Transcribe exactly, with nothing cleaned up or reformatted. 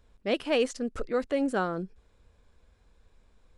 Make haste and put your things on.